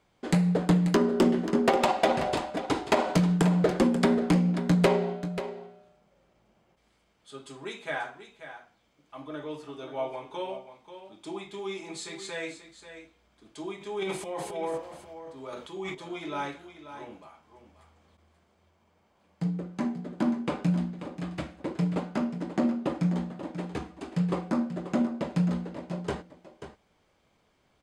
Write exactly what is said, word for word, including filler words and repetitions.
So to recap, recap, I'm gonna go through the guaguancó, the tui tui in six eight, to tui tui in four four, to a tui tui like rumba.